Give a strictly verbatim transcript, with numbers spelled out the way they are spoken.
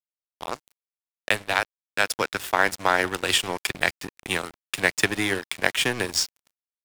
and that that's what defines my relational connect, you know, connectivity or connection is